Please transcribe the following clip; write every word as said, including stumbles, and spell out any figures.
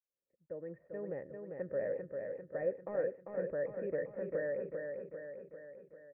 Building snowmen, temporary, temporary, right? Art, temporary, theater, temporary, temporary.